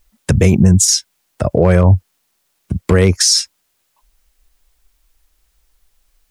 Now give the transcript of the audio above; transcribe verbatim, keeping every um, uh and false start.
the maintenance, the oil, the brakes,